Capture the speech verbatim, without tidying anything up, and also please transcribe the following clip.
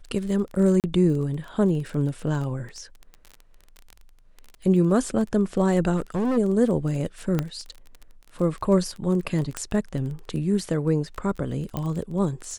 Give them early dew and honey from the flowers. And you must let them fly about only a little way at first, for of course one can't expect them to use their wings properly all at once.